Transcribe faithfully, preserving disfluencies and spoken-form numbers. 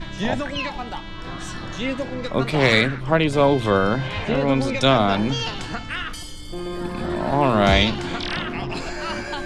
Okay, the party's over. Everyone's done. Alright.